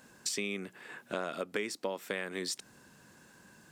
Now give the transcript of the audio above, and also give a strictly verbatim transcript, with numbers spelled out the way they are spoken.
seen uh, a baseball fan who's